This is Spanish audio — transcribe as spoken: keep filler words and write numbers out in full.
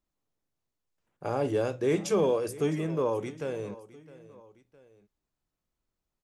Ah, ya. De hecho, estoy viendo ahorita en